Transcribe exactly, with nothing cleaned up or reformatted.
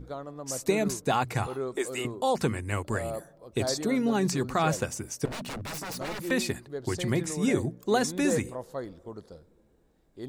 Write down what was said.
Stamps dot com is the ultimate no-brainer. It streamlines your processes to make your business more efficient, which makes you less busy.